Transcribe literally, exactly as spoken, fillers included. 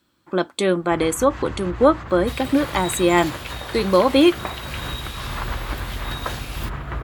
lập trường và đề xuất của Trung Quốc với các nước a sê an. Tuyên bố viết,